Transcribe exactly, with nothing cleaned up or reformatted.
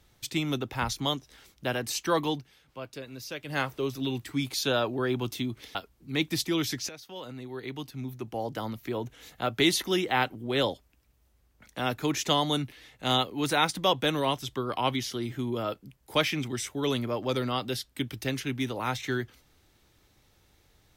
team of the past month that had struggled, but uh, in the second half, those little tweaks uh, were able to uh, make the Steelers successful, and they were able to move the ball down the field uh, basically at will. Uh, Coach Tomlin uh, was asked about Ben Roethlisberger, obviously, who uh, questions were swirling about whether or not this could potentially be the last year